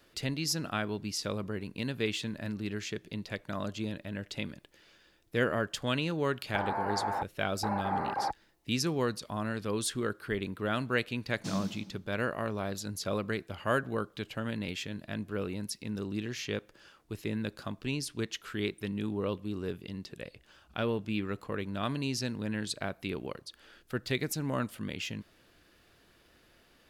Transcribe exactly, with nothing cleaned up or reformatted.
Attendees and I will be celebrating innovation and leadership in technology and entertainment. There are twenty award categories with one thousand nominees. These awards honor those who are creating groundbreaking technology to better our lives and celebrate the hard work, determination, and brilliance in the leadership within the companies which create the new world we live in today. I will be recording nominees and winners at the awards. For tickets and more information,